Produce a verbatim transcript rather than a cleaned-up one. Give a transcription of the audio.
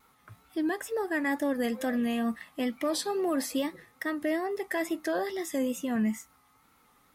El máximo ganador del torneo el Pozo Murcia, campeón de casi todas las ediciones.